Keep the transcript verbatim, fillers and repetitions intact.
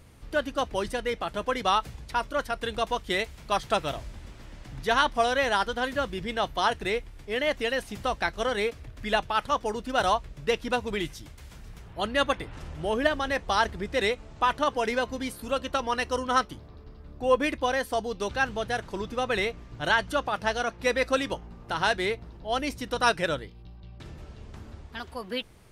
अत्यधिक पैसा दे पाठ पढ़ा छात्र छात्री पक्षे कष्टकर, जहा फल राजधानी विभिन्न पार्क रे एणे तेणे शीत काकर रे पिला पाठ पढ़ुथिबार देखिबाकू मिलिछि। अन्यपटे महिला माने पार्क भितरे पाठ पढ़िबाकू भी सुरक्षित मने करूनाहांती। कोविड परे सबु दुकान बजार खोलुथिबा बेले राज्य पाठागार केबे खोलिबो ताहा बे अनिश्चितता घेर रे। कोविड